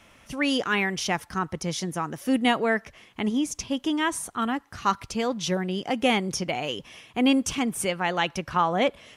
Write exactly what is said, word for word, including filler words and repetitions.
three Iron Chef competitions on the Food Network, and he's taking us on a cocktail journey again today. An intensive, I like to call it.